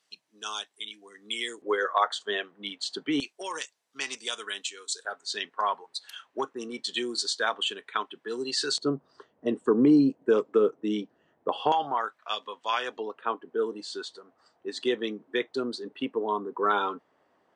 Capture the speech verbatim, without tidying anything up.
not anywhere near where Oxfam needs to be, or at many of the other N G Os that have the same problems. What they need to do is establish an accountability system. And for me, the, the, the, the hallmark of a viable accountability system is giving victims and people on the ground